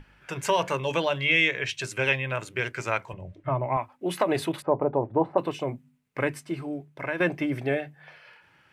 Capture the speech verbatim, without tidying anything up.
ten celá tá novela nie je ešte zverejnená v zbierke zákonov. Áno, a ústavný súd chcel preto v dostatočnom predstihu preventívne